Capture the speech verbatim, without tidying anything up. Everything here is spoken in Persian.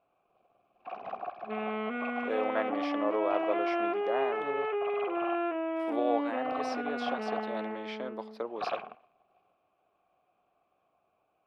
اون انیمیشن ها رو اولش میدیدم واقعا یه سری از شخصیت انیمیشن به خاطر وایس